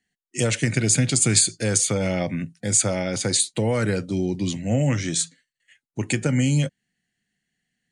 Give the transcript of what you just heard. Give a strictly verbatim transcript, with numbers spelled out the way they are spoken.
Eu acho que é interessante essa, essa, essa, essa história do, dos monges, porque também